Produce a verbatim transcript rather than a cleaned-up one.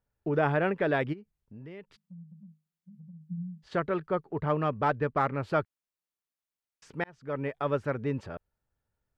उदाहरणका लागि, नेट सटलकक उठाउन बाध्य पार्न सक्छ, स्म्यास गर्ने अवसर दिन्छ।